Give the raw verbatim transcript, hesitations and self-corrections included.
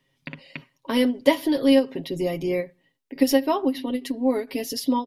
I am definitely open to the idea, because I've always wanted to work as a small